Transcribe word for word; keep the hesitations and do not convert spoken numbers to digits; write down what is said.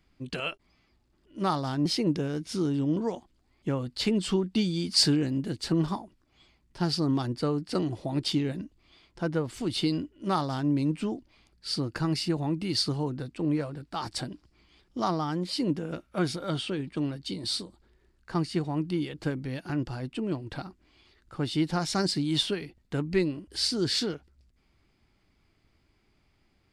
德，纳兰性德字容若，有清初第一词人的称号。他是满洲正黄旗人，他的父亲纳兰明珠是康熙皇帝时候的重要的大臣。纳兰性德二十二岁中了进士，康熙皇帝也特别安排重用他，可惜他三十一岁得病逝世。